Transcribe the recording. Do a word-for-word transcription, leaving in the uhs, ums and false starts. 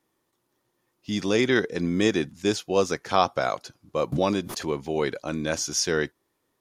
He later admitted this was a cop-out, but wanted to avoid unnecessary